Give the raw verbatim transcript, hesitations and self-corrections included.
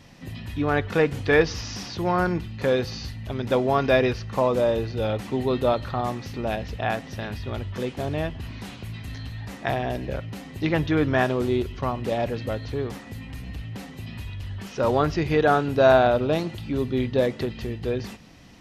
you want to click this one, because I mean the one that is called as uh, google dot com slash AdSense. You want to click on it, and uh, you can do it manually from the address bar too. So once you hit on the link, you'll be redirected to this